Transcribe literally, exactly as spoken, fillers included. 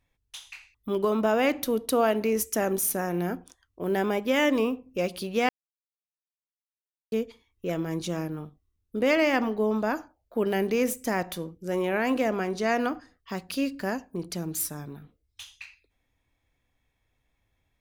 Mgomba wetu hutoa ndizi tamu sana. Una majani ya kijani ya manjano. Mbele ya mgomba kuna ndizi tatu zenye rangi ya manjano. Hakika ni tamu sana.